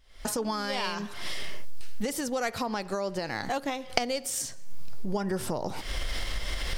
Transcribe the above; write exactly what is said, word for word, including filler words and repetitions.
glass of wine. Yeah. This is what I call my girl dinner. Okay. And it's wonderful.